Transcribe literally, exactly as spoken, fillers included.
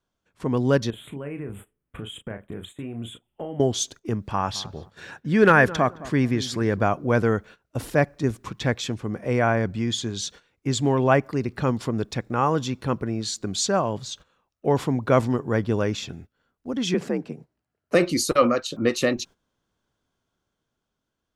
from a legislative perspective seems almost impossible. You and I have talked previously about whether effective protection from A I abuses is more likely to come from the technology companies themselves or from government regulation. What is your thinking? Thank you so much, Mitch. And